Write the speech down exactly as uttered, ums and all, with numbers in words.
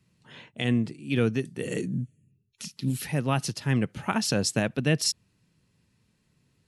And, you know, the, the, we've had lots of time to process that, but that's